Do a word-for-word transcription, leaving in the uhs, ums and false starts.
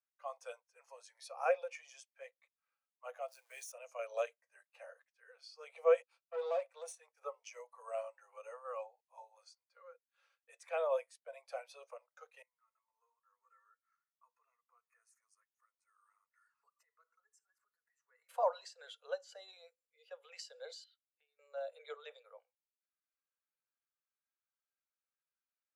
content influencing me. So I literally just pick my content based on if I like their characters. Like if I if I like listening to them joke around or whatever, I'll I'll listen to it. It's kind of like spending time. So if I'm cooking when I'm alone or whatever, I'll put on a podcast. Feels like friends are around. Or okay, but let's let's put it this way. For our listeners, let's say you have listeners in uh, in your living room.